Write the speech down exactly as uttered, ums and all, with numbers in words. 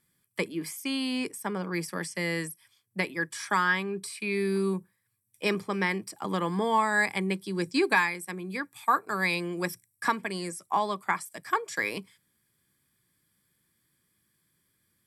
that you see, some of the resources that you're trying to implement a little more. And Nikki, with you guys, I mean, you're partnering with companies all across the country.